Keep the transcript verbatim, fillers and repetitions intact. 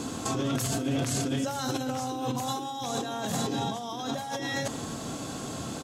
زهرا مادر مادر